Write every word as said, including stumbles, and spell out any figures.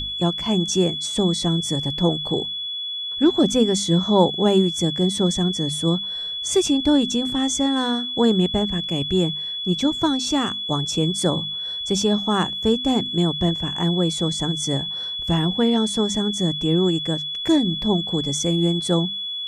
要看见受伤者的痛苦。如果这个时候外遇者跟受伤者说，事情都已经发生了，我也没办法改变，你就放下往前走，这些话非但没有办法安慰受伤者，反而会让受伤者跌入一个更痛苦的深渊中。